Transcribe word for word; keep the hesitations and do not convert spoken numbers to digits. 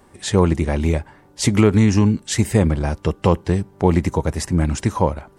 σε όλη τη Γαλλία συγκλονίζουν συθέμελα το τότε πολιτικό κατεστημένο στη χώρα.